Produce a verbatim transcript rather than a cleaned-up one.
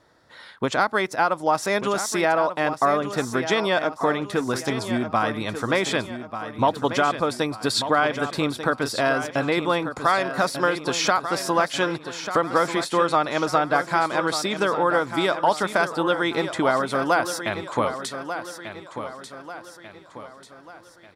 which operates out of Los Angeles, Seattle, and Arlington, Virginia, according to listings viewed by The Information. Multiple job postings describe the team's purpose as enabling Prime customers to shop the selection from grocery stores on Amazon dot com and receive their order via ultra-fast delivery in two hours or less, end quote.